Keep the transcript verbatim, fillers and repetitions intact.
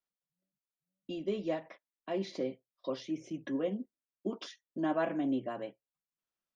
Ideiak aise josi zituen, huts nabarmenik gabe.